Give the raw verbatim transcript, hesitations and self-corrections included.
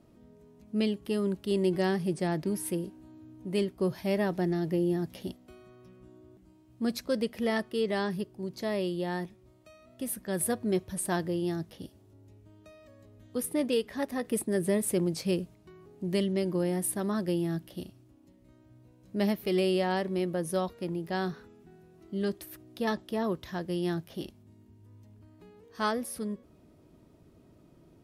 मिलके उनकी निगाह जादू से दिल को हैरा बना गई आंखें। मुझको दिखला के राह कूचा ए यार, किस गजब में फंसा गई आंखें। उसने देखा था किस नज़र से मुझे, दिल में गोया समा गई आंखें। महफिले यार में बज़ौक़ निगाह, लुत्फ़ क्या क्या उठा गई आंखें। हाल सुन